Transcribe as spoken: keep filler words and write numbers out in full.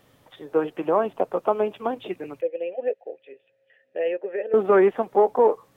esses dois bilhões está totalmente mantido, não teve nenhum recuo disso. É, e o governo usou isso um pouco